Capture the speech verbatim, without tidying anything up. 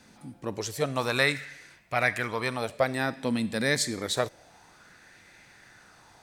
proposición no de ley para que el Gobierno de España tome interés y resarza